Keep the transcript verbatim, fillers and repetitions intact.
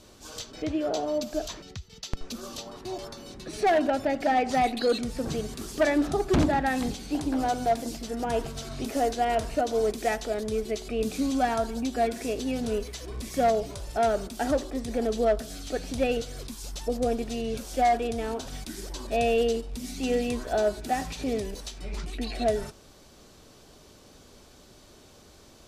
video, but sorry about that, guys. I had to go do something, but I'm hoping that I'm speaking loud enough into the mic because I have trouble with background music being too loud and you guys can't hear me. So um, I hope this is gonna work. But today we're going to be starting out a series of factions because